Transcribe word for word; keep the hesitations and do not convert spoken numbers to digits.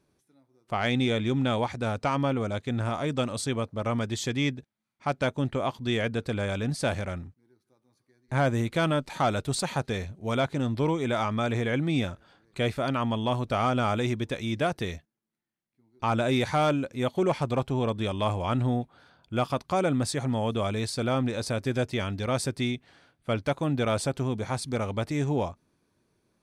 فعيني اليمنى وحدها تعمل، ولكنها أيضا أصيبت بالرمد الشديد حتى كنت أقضي عدة ليال ساهرا. هذه كانت حالة صحته، ولكن انظروا إلى أعماله العلمية، كيف أنعم الله تعالى عليه بتأييداته. على أي حال، يقول حضرته رضي الله عنه: لقد قال المسيح الموعود عليه السلام لأساتذتي عن دراستي: فلتكن دراسته بحسب رغبته هو.